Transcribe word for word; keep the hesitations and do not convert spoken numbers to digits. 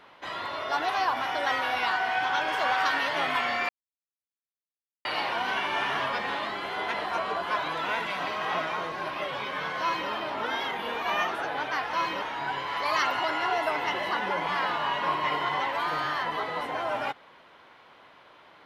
เราไม่เคยออกมาเตือนเลยอ่ะเราก็รู้สึกว่าครั้งนี้เออมัน